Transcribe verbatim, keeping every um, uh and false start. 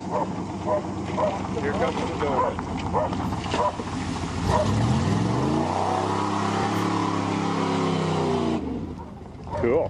Here comes the door. Cool.